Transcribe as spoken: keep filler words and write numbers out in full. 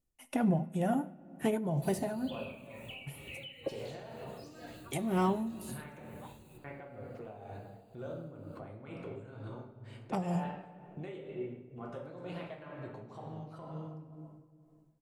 K một gì đó, hai k một hay sao á. Ủa, trẻ Em không. hai k hai k một là lớn mình khoảng mấy tuổi nữa hả không? Tính Ờ, ra nếu vậy thì mọi tình mới có mấy hai k năm thì cũng không không